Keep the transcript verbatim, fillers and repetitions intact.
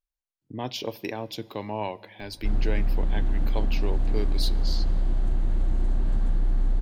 Much of the outer Camargue has been drained for agricultural purposes.